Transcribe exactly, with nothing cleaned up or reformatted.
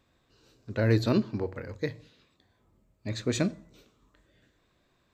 এটা ৰিজন হ'ব পাৰে। ওকে, নেক্সট কুৱেশ্যন।